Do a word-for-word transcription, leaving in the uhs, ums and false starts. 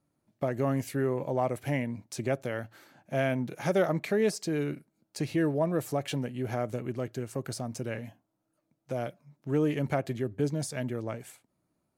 by going through a lot of pain to get there. And Heather, I'm curious to to hear one reflection that you have that we'd like to focus on today that really impacted your business and your life.